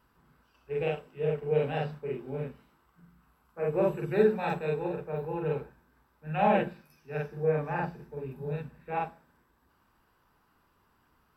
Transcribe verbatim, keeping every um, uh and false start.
They got, you have to wear a mask where you win. If I go up to Bismarck, I go, if I go to Menards, you have to wear a mask before you go in the shop.